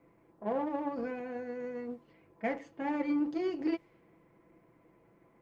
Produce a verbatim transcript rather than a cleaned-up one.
Ох, как старенький глядь.